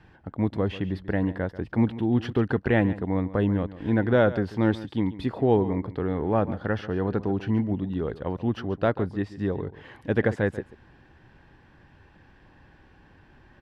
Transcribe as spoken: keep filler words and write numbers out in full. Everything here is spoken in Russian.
а кому-то вообще без пряника оставить. Кому-то лучше только пряником, и он поймет. Иногда ты становишься таким психологом, который, ладно, хорошо, я вот это лучше не буду делать, а вот лучше вот так вот здесь сделаю. Это касается...